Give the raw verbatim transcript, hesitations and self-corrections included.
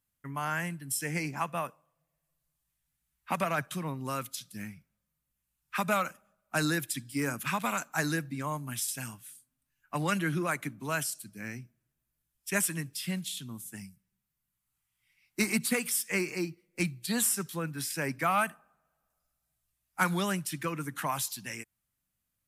your mind and say, hey, how about, how about I put on love today? How about I live to give? How about I live beyond myself? I wonder who I could bless today. See, that's an intentional thing. It, it takes a, a, a discipline to say, God, I'm willing to go to the cross today.